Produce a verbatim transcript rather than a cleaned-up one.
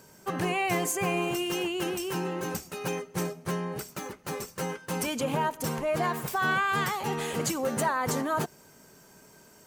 Busy. Did you have to pay that fine that you were dodging off?